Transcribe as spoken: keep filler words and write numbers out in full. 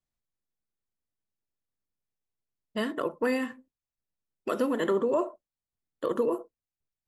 Thế á, đậu que. Bọn tôi gọi là đậu đũa. Đậu đũa.